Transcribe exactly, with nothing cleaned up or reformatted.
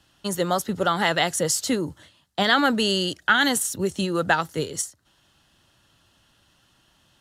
things that most people don't have access to. And I'm going to be honest with you about this.